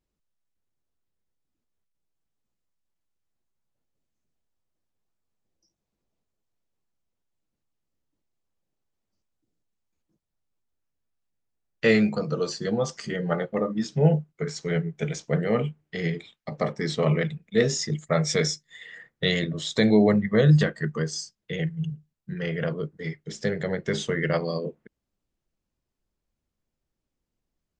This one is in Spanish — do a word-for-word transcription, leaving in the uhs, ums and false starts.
En cuanto a los idiomas que manejo ahora mismo, pues obviamente el español, el- aparte de eso hablo el inglés y el francés. Eh, los tengo a buen nivel, ya que pues eh, mi- me gradué, eh, pues técnicamente soy graduado